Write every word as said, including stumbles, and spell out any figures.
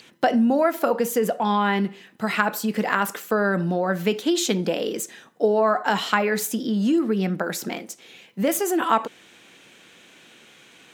But more focuses on perhaps you could ask for more vacation days or a higher C E U reimbursement. This is an opportunity